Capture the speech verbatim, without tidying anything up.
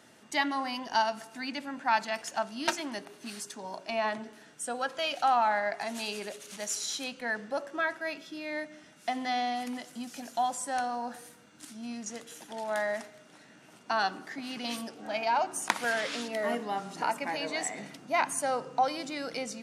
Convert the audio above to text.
demoing of three different projects of using the Fuse tool. And so what they are, I made this shaker bookmark right here, and then you can also use it for um, creating layouts for in your I love pocket this, pages. Yeah, so all you do is you